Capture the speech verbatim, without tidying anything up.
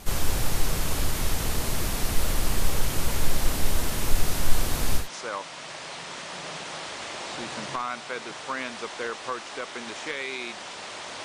See some fine feathered friends up there perched up in the shade.